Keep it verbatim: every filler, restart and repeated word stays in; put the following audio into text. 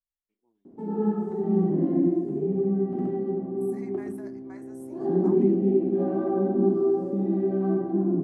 Sei, mas, mas assim, ao mesmo...